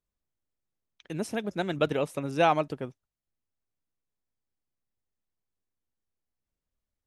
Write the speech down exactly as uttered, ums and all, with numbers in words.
الناس هناك بتنام من بدري اصلا، ازاي عملتوا كده؟